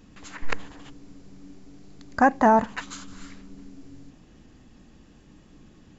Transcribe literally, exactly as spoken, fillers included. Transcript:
катар